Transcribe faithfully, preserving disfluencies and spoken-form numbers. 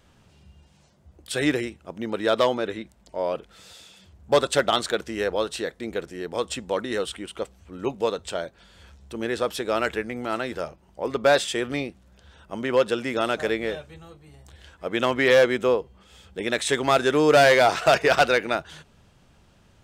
सही रही, अपनी मर्यादाओं में रही और बहुत अच्छा डांस करती है, बहुत अच्छी एक्टिंग करती है, बहुत अच्छी बॉडी है उसकी, उसका लुक बहुत अच्छा है। तो मेरे हिसाब से गाना ट्रेंडिंग में आना ही था। ऑल द बेस्ट शेरनी, हम भी बहुत जल्दी गाना करेंगे। अभिनव भी है, अभिनव भी है अभी तो, लेकिन अक्षय कुमार जरूर आएगा याद रखना।